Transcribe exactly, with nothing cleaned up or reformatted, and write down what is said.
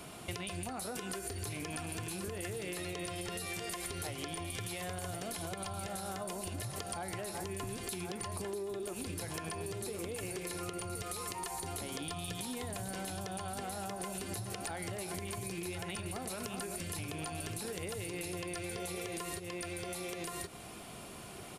என்னை மறந்து நின்றே ஐயாவும் அழகு திருக்கோலம் கண்டே ஐயாவும் அழகு என்னை மறந்து நின்றே